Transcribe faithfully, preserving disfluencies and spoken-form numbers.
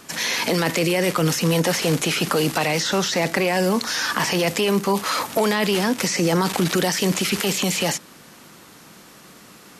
en materia de conocimiento científico, y para eso se ha creado hace ya tiempo un área que se llama Cultura Científica y Ciencias